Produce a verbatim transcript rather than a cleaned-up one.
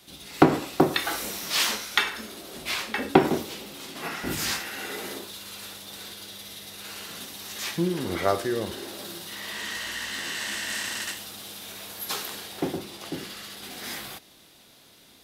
Hmm, daar gaat hij wel.